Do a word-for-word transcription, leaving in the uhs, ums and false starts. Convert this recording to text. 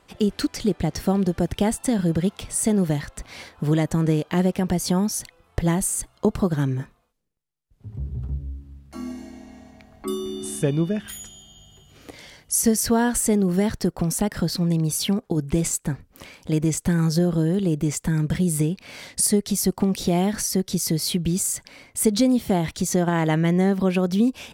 et toutes les plateformes de podcast rubrique Scène ouverte. Vous l'attendez avec impatience, place au programme. Scène ouverte. Ce soir, Scène ouverte consacre son émission au destin. Les destins heureux, les destins brisés, ceux qui se conquièrent, ceux qui se subissent. C'est Jennifer qui sera à la manœuvre aujourd'hui